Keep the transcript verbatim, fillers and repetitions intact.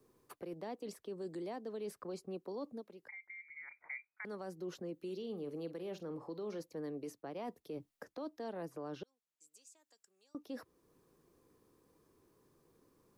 предательски выглядывали сквозь неплотно прикрепленное воздушное перине. В небрежном художественном беспорядке кто-то разложил с десяток мелких